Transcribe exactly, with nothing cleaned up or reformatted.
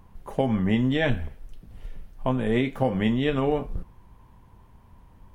Kominje. Han er i Kominje nå.